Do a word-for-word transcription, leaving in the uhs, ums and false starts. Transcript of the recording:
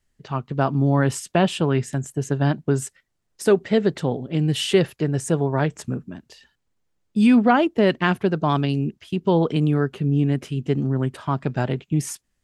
talked about more, especially since this event was so pivotal in the shift in the civil rights movement. You write that after the bombing, people in your community didn't really talk about it. You